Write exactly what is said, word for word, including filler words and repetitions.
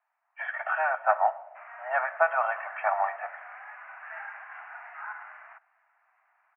Jusque très récemment, il n'y avait pas de règles clairement établies.